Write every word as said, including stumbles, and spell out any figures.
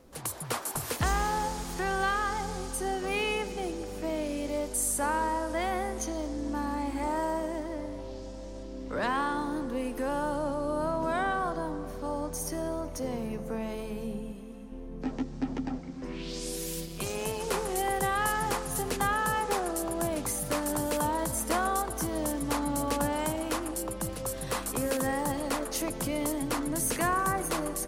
After lights of evening faded, silent in my head, round we go, a world unfolds till daybreak. In the skies, it's